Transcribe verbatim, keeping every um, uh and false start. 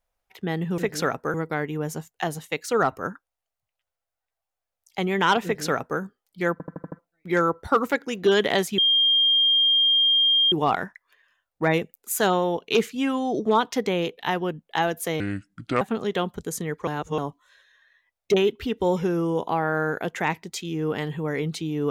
men who are fixer-upper regard you as a as a fixer-upper, and you're not a mm-hmm. fixer-upper. You're you're perfectly good as you you are, right? So if you want to date, I would I would say mm, definitely don't put this in your profile. Date people who are attracted to you and who are into you